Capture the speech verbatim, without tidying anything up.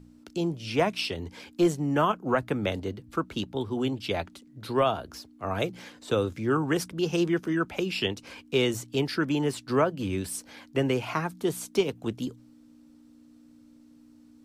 injection is not recommended for people who inject drugs, all right? So if your risk behavior for your patient is intravenous drug use, then they have to stick with the